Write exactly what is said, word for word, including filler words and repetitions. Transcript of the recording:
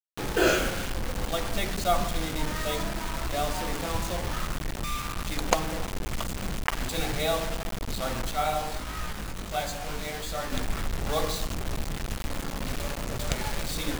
I'd like to take this opportunity to thank Dallas City Council, Chief Bunker, Lieutenant Hale, Sergeant Childs, Class Coordinator Sergeant Brooks, Senior